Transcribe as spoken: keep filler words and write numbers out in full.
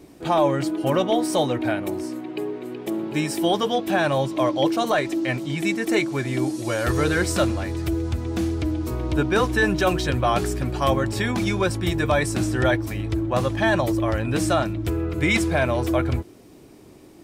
powers portable solar panels. These foldable panels are ultra-light and easy to take with you wherever there's sunlight. The built-in junction box can power two U S B devices directly while the panels are in the sun. These panels are